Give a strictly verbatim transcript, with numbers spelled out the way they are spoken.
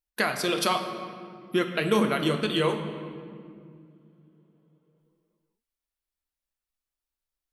Cả sự lựa chọn, việc đánh đổi là điều tất yếu.